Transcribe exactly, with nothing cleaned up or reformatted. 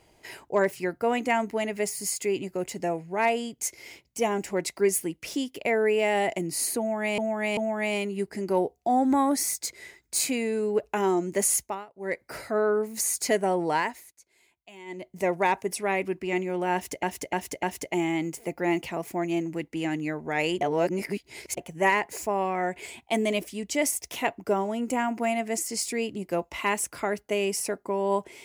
Or if you're going down Buena Vista Street and you go to the right, down towards Grizzly Peak area and Soren, Soren, Soren you can go almost to um, the spot where it curves to the left. And the Rapids ride would be on your left, F to F to F to, and the Grand Californian would be on your right. Like that far. And then if you just kept going down Buena Vista Street, you go past Carthay Circle